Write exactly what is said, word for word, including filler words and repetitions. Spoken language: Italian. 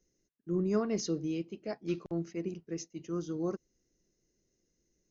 L'Unione Sovietica gli conferì il prestigioso Ordine